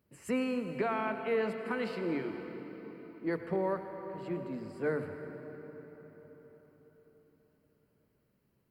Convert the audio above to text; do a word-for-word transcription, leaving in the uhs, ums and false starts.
See, God is punishing you. You're poor because you deserve it.